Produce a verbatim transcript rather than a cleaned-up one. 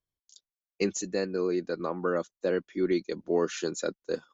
Incidentally, the number of therapeutic abortions at the